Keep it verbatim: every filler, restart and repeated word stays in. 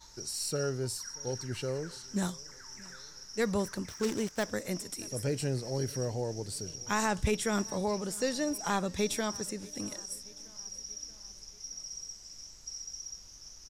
service both of your shows? No. They're both completely separate entities. So Patreon is only for Horrible Decisions? I have Patreon for Horrible Decisions. I have a Patreon for See the Thing Is.